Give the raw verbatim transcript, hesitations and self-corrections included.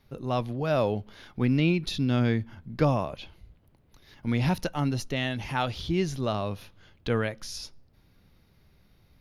that love well, we need to know God. And we have to understand how his love directs